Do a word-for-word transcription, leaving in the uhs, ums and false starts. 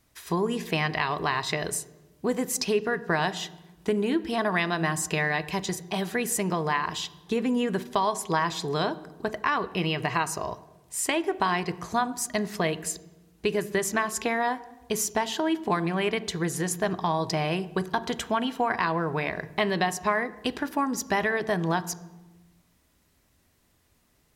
fully fanned out lashes. With its tapered brush, the new Panorama Mascara catches every single lash, giving you the false lash look without any of the hassle. Say goodbye to clumps and flakes, because this mascara is specially formulated to resist them all day with up to twenty-four hour wear. And the best part, it performs better than Luxe